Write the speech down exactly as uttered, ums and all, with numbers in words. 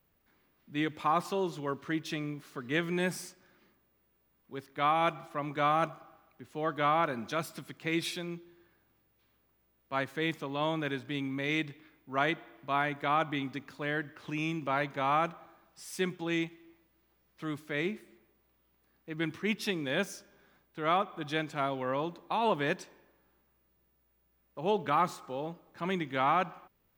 The apostles were preaching forgiveness with God, from God, before God, and justification by faith alone that is being made right by God, being declared clean by God simply through faith. They've been preaching this throughout the Gentile world, all of it, the whole gospel, coming to God